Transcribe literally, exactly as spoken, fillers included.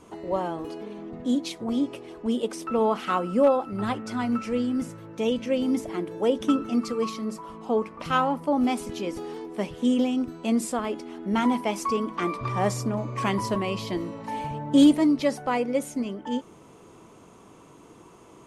world. Each week, we explore how your nighttime dreams, daydreams, and waking intuitions hold powerful messages for healing, insight, manifesting, and personal transformation. Even just by listening each